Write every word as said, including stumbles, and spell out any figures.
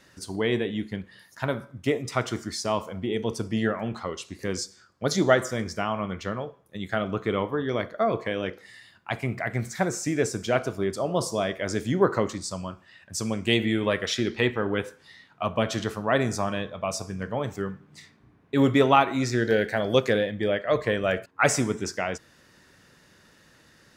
It's a way that you can kind of get in touch with yourself and be able to be your own coach, because once you write things down on the journal and you kind of look it over, you're like, oh, okay, like I can I can kind of see this objectively. It's almost like as if you were coaching someone and someone gave you like a sheet of paper with a bunch of different writings on it about something they're going through. It would be a lot easier to kind of look at it and be like, okay, like I see what this guy's